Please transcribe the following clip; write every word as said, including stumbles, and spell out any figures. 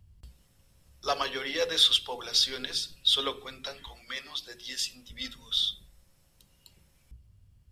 La mayoría de sus poblaciones solo cuentan con menos de diez individuos.